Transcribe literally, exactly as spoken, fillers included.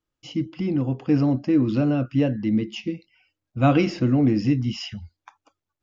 La discipline représentée aux Olympiades des métiers varie selon les éditions.